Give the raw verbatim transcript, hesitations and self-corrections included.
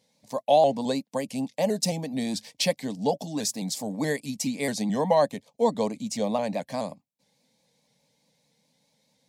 For all the late-breaking entertainment news, check your local listings for where E T airs in your market or go to E T online dot com.